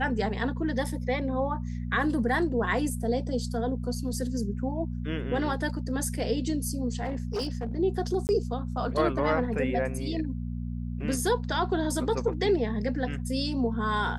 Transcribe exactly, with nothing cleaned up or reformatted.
براند. يعني انا كل ده فاكراه ان هو عنده براند وعايز ثلاثه يشتغلوا الكاستمر سيرفيس بتوعه، وانا وقتها كنت ماسكه ايجنسي ومش عارف ايه، فالدنيا كانت لطيفه. فقلت له تمام انا هجيب لك يعني... تيم بالظبط. اه كنت هظبط لك الدنيا، هجيب لك تيم وه